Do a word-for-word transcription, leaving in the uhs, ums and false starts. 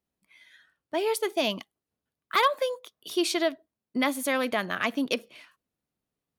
But here's the thing. I don't think he should have necessarily done that. I think if